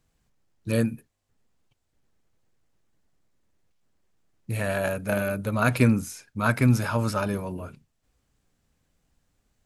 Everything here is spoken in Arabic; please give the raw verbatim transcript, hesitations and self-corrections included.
لان يا ده ده معاه كنز، معاه كنز يحافظ عليه والله.